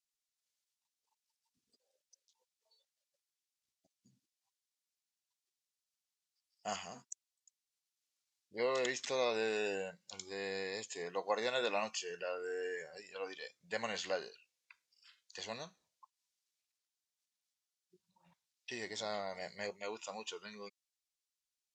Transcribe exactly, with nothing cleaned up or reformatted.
Ajá. Yo he visto la de, de este, Los Guardianes de la Noche, la de, ahí ya lo diré, Demon Slayer. ¿Te suena? Sí, es que esa me, me- me gusta mucho. Tengo